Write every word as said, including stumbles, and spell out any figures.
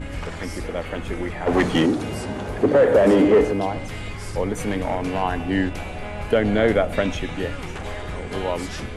Thank you for that friendship we have with you. We pray for any here tonight or listening online who don't know that friendship yet, or who are